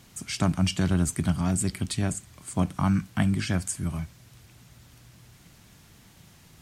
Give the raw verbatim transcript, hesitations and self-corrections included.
stand anstelle des Generalsekretärs fortan ein Geschäftsführer.